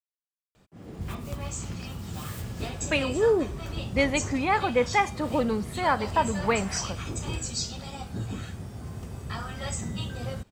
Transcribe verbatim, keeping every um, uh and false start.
Pérou, des écuyères détestent renoncer à des tas de goinfres.